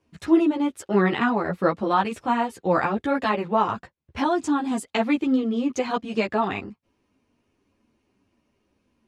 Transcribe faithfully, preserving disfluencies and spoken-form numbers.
twenty minutes or an hour for a Pilates class or outdoor guided walk, Peloton has everything you need to help you get going.